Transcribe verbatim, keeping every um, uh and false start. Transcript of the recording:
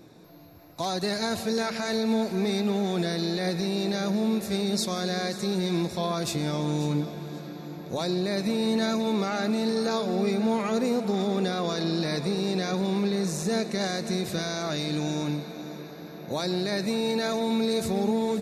قد أفلح المؤمنون الذين هم في صلاتهم خاشعون والذين هم عن اللغو معرضون والذين هم للزكاة فاعلون والذين هم لفروجهم